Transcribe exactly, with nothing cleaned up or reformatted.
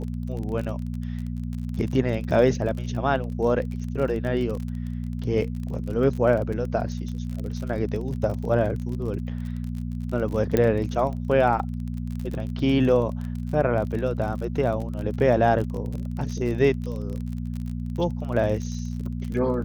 muy bueno que tiene en cabeza Lamine Yamal, un jugador extraordinario que cuando lo ves jugar a la pelota, si sos una persona que te gusta jugar al fútbol, no lo podés creer. El chabón juega muy tranquilo, agarra la pelota, mete a uno, le pega al arco, hace de todo. ¿Vos cómo la ves? Yo